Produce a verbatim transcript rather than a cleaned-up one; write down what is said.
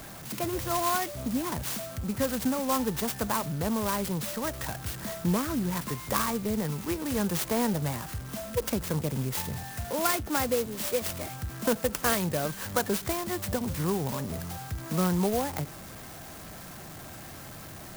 getting so hard? Yes, because it's no longer just about memorizing shortcuts. Now you have to dive in and really understand the math. It takes some getting used to. Like my baby sister. Kind of, but the standards don't drool on you. Learn more at